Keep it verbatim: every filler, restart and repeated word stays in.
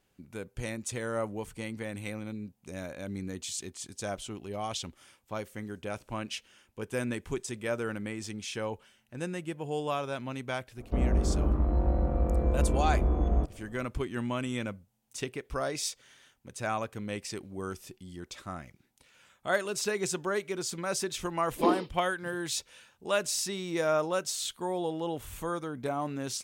the Pantera, Wolfgang Van Halen. Uh, I mean, they just it's it's absolutely awesome. Five Finger Death Punch. But then they put together an amazing show, and then they give a whole lot of that money back to the community. So that's why, if you're going to put your money in a ticket price, Metallica makes it worth your time. All right, let's take us a break, get us a message from our fine partners. Let's see, uh, let's scroll a little further down this